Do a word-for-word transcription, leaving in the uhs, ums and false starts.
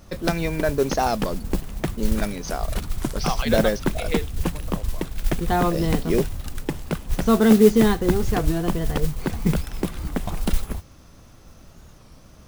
Ito lang yung nandun sa abag. Yun lang yung sa akin. Tapos okay, the rest. Yung tawag na ito. Sobrang busy natin yung scab na natin pinatay.